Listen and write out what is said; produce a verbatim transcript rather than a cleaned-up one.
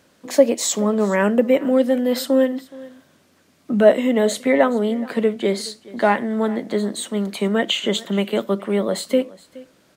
Looks like it swung around a bit more than this one. But who knows, Spirit Halloween could have just gotten one that doesn't swing too much just to make it look realistic.